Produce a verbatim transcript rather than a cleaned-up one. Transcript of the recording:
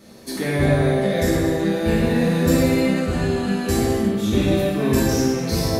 Scared.